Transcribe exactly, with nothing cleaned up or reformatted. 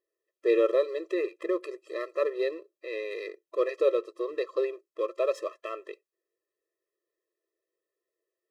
Pero realmente creo que el cantar bien eh, con esto del autotune dejó de importar hace bastante.